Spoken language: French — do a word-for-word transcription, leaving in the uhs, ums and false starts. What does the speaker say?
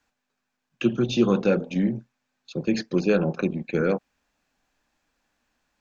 Deux petits retables du sont exposés à l'entrée du chœur.